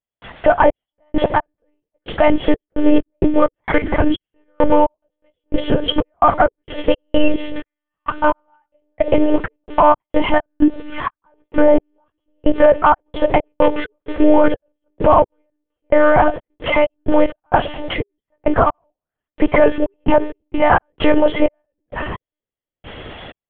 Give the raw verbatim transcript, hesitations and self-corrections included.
So I eventually more considerable issues are seen uh, in of the heavens. I'm very lucky that I was able to afford a boat there to take with us to Senegal because we have the Jim was here.